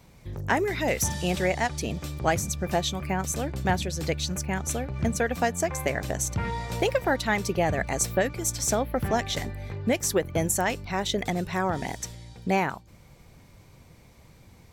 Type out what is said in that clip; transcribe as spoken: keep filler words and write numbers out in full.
I'm your host, Andrea Epting, licensed professional counselor, master's addictions counselor, and certified sex therapist. Think of our time together as focused self-reflection mixed with insight, passion, and empowerment. Now,